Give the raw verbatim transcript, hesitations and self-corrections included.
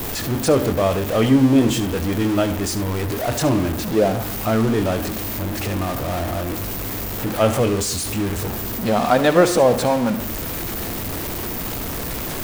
We talked about it. Oh, you mentioned that you didn't like this movie, Atonement. Yeah. I really liked it when it came out. I, I, I thought it was just beautiful. Yeah, I never saw Atonement.